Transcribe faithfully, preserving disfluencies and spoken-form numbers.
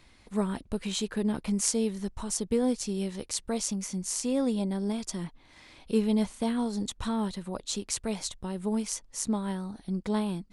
write because she could not conceive the possibility of expressing sincerely in a letter even a thousandth part of what she expressed by voice, smile, and glance.